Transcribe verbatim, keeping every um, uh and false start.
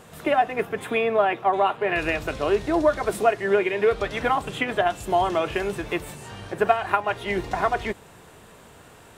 Scale, I think it's between like a rock band and a dance central. You'll work up a sweat if you really get into it, but you can also choose to have smaller motions. It's it's about how much you how much you